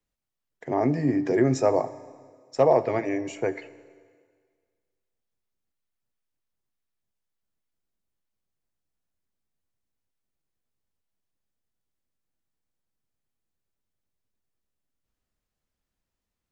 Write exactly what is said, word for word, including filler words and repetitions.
كان عندي تقريبا سبعة، سبعة أو تمانية يعني مش فاكر.